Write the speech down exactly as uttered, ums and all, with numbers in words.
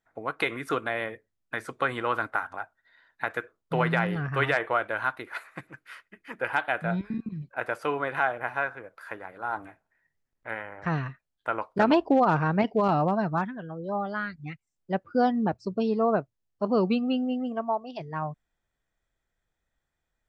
ผมว่าเก่งที่สุดในในซูเปอร์ฮีโร่ต่างๆละอาจจะตัอืวใหญ่มอะฮะตัวใหญ่กว่าเดอะฮักอีกเดอะฮักอาจอืจะมอาจจะสู้ไม่ได้นะถ้าเกิดขยายร่างนะเออค่ะตลกตลกแล้วไม่กลัวเหรอคะไม่กลัวเหรอว่าแบบว่าถ้าเกิดเราย่อล่างเนี้ยแล้วเพื่อนแบบซูเปอร์ฮีโร่แบบเผลอๆวิ่งวิ่งวิ่งวิ่งแล้วมองไม่เห็นเรา